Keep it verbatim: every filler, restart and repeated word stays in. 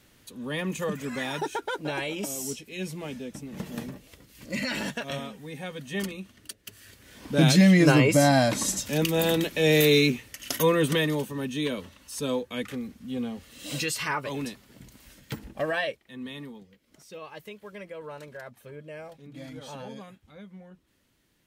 It's Ram Charger badge. Nice. Uh, which is my Dick's nickname. uh, we have a Jimmy badge. The Jimmy is nice. The best. And then a owner's manual for my Geo. So I can, you know, just have it. Own it. All right. And manual it. So I think we're going to go run and grab food now. Um, hold on. I have more.